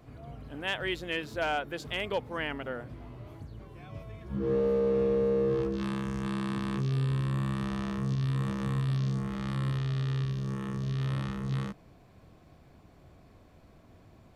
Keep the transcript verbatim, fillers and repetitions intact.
And that reason is uh, this angle parameter.